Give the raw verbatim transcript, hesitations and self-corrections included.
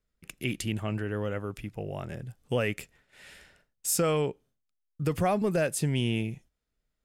eighteen hundred or whatever people wanted. Like, so the problem with that to me